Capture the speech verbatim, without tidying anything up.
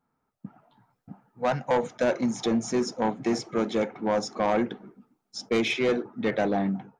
One of the instances of this project was called Spatial Dataland.